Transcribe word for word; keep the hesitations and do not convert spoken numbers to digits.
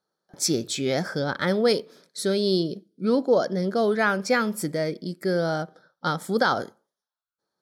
解决和安慰。所以如果能够让这样子的一个呃辅导